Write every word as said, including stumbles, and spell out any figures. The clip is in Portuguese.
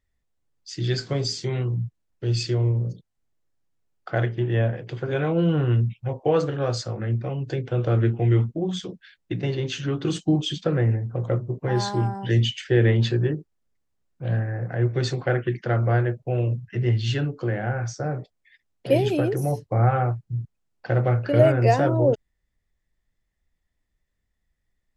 Esses dias conheci um, conheci um cara que ele é, eu tô fazendo um, uma pós-graduação, né? Então não tem tanto a ver com o meu curso e tem gente de outros cursos também, né? Então acaba que eu conheço Ah, gente diferente ali. É, aí eu conheci um cara que ele trabalha com energia nuclear, sabe? Aí que a gente bateu um isso? papo, cara Que bacana, sabe? Bom legal.